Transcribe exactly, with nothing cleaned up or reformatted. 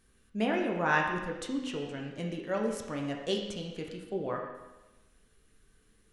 Mary arrived with her two children in the early spring of eighteen fifty-four.